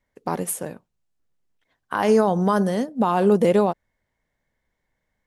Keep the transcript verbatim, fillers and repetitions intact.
말했어요. 아이와 엄마는 마을로 내려왔